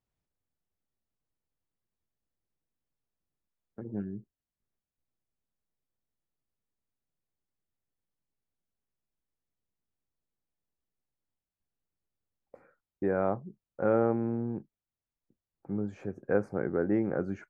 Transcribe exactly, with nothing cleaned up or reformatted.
Mhm. Ja, ähm, muss ich jetzt erstmal überlegen. Also ich